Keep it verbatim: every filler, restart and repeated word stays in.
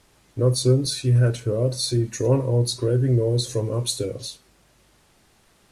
Not since he had heard the drawn-out scraping noise from upstairs.